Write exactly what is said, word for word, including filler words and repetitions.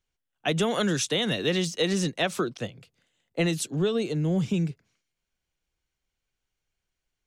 I don't understand that. That is, it is an effort thing. And it's really annoying